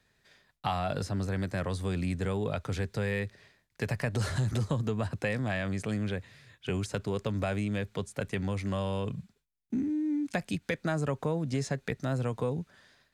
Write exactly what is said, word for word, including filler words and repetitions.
A samozrejme ten rozvoj lídrov, akože to je, to je taká dl- dlhodobá téma. Ja myslím, že, že už sa tu o tom bavíme v podstate možno mm, takých pätnásť rokov, desať pätnásť rokov.